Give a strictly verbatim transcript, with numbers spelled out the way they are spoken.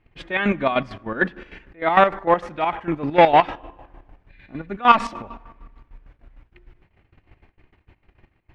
understand God's word. They are, of course, the doctrine of the law and of the gospel.